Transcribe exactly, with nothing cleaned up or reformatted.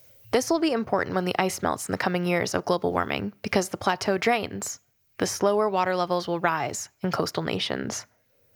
This will be important when the ice melts in the coming years of global warming because the plateau drains. The slower water levels will rise in coastal nations.